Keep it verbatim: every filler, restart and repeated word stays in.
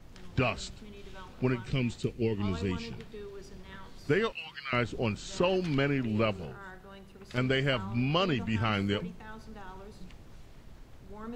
dust when it comes to organization. They are organized on so many levels, and they have money behind them.